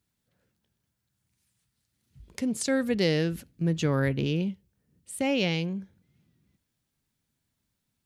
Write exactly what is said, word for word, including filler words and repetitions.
conservative majority saying,